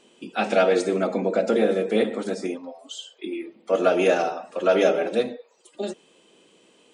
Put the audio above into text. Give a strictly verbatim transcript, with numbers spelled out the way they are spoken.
y a través de una convocatoria de D P, pues decidimos ir por la vía, por la vía verde.